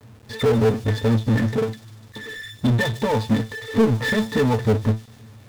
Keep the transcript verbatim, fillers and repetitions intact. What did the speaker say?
Struggle Extension Intro. I detta avsnitt fortsätter vårt hopp